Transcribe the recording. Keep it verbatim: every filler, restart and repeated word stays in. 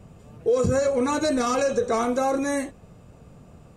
उस उन्हां दे नाल दुकानदार ने